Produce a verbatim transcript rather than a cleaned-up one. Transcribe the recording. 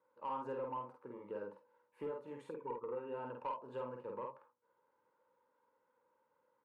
Anzele mantıklı gibi geldi. Fiyatı yüksek ortada. Yani patlıcanlı kebap.